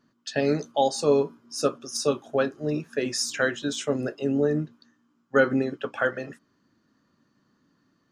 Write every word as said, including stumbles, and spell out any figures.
Tang also subsequently faced charges from the Inland Revenue Department.